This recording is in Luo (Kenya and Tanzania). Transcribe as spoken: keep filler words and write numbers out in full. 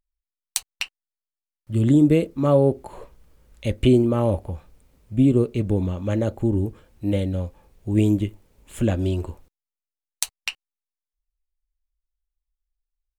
Jolimbe maok e piny maoko biro e boma ma Nakuru neno winj flamingo.